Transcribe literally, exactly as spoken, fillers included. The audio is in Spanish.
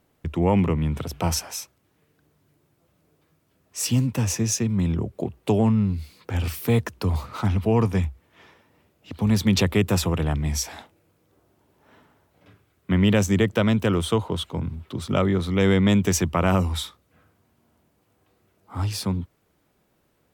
de tu hombro mientras pasas. Sientas ese melocotón perfecto al borde y pones mi chaqueta sobre la mesa. Me miras directamente a los ojos con tus labios levemente separados. Ay, son